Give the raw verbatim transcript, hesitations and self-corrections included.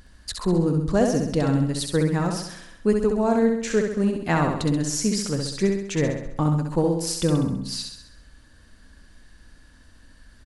It's cool and pleasant down in the spring house, with the water trickling out in a ceaseless drip-drip on the cold stones.